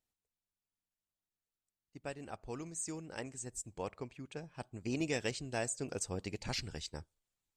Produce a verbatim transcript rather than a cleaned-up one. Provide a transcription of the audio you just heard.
Die bei den Apollo-Missionen eingesetzten Bordcomputer hatten weniger Rechenleistung als heutige Taschenrechner.